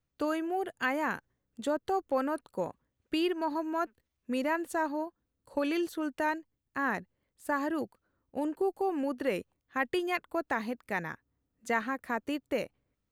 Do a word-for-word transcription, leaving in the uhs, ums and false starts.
ᱛᱚᱭᱢᱩᱨ ᱟᱭᱟᱜ ᱡᱚᱛᱚ ᱯᱚᱱᱚᱛ ᱠᱚ ᱯᱤᱨ ᱢᱚᱦᱚᱢᱢᱚᱫᱽ, ᱢᱤᱨᱟᱱ ᱥᱟᱦᱚ, ᱠᱷᱚᱞᱤᱞ ᱥᱩᱞᱛᱟᱱ ᱟᱨ ᱥᱟᱦᱨᱩᱠᱷ ᱩᱱᱠᱩ ᱠᱚ ᱢᱩᱫᱽᱨᱮᱭ ᱦᱟᱹᱴᱤᱧ ᱟᱫ ᱠᱚ ᱛᱟᱦᱮᱫ ᱠᱟᱱᱟ, ᱡᱟᱦᱟᱸ ᱠᱷᱟᱹᱛᱤᱨ ᱛᱮ